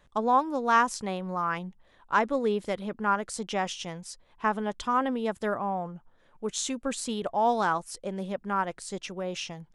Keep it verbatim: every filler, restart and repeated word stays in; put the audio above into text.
Along the last name line, I believe that hypnotic suggestions have an autonomy of their own, which supersede all else in the hypnotic situation.